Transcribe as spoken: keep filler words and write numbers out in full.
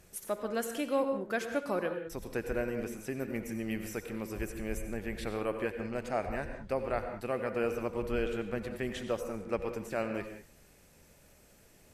Podlaskiego Łukasz Prokorym. Są tutaj tereny inwestycyjne, między innymi w Wysokim Mazowieckim jest największa w Europie mleczarnia. Dobra droga dojazdowa powoduje, że będzie większy dostęp dla potencjalnych